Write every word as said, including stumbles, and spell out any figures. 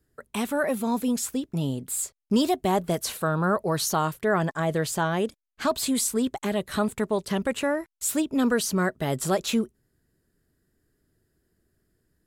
for ever-evolving sleep needs. Need a bed that's firmer or softer on either side? Helps you sleep at a comfortable temperature? Sleep Number Smart Beds let you